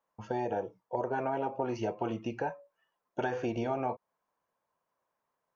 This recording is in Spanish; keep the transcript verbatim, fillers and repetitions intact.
Federal, órgano de la policía política, prefirió no